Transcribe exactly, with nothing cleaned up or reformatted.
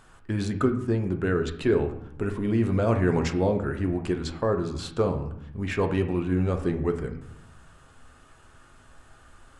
It is a good thing the bear is killed, but if we leave him out here much longer, he will get as hard as a stone, and we shall be able to do nothing with him.